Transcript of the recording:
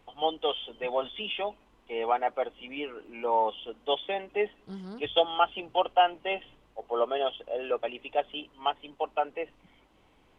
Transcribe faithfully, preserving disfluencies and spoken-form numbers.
montos de bolsillo que van a percibir los docentes, uh-huh. que son más importantes, o por lo menos él lo califica así, más importantes